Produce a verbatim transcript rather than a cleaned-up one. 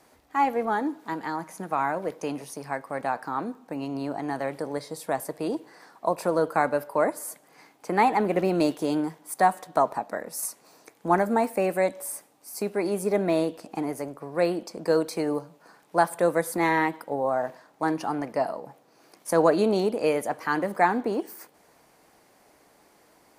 Hi everyone, I'm Alex Navarro with Dangerously Hardcore dot com, bringing you another delicious recipe, ultra low carb of course. Tonight I'm going to be making stuffed bell peppers. One of my favorites, super easy to make, and is a great go-to leftover snack or lunch on the go. So what you need is a pound of ground beef,